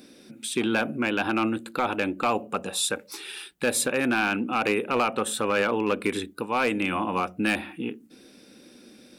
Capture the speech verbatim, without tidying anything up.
sillä meillähän on nyt kahden kauppa tässä, tässä enää. Ari Alatossava ja Ulla Kirsikka Vainio ovat ne,